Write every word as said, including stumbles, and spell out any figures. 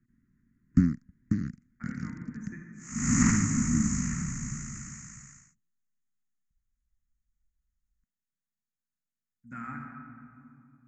Dá.